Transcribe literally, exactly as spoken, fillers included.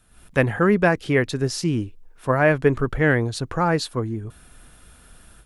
Then hurry back here to the sea, for I have been preparing a surprise for you."